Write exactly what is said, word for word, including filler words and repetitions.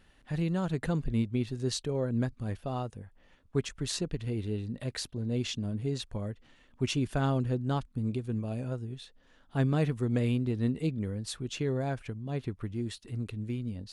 Had he not accompanied me to this door and met my father, which precipitated an explanation on his part, which he found had not been given by others, I might have remained in an ignorance which hereafter might have produced inconvenience.